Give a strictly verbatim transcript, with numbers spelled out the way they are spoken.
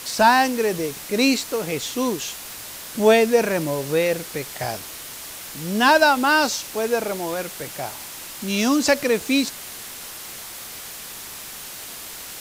sangre de Cristo Jesús puede remover pecado. Nada más puede remover pecado. Ni un sacrificio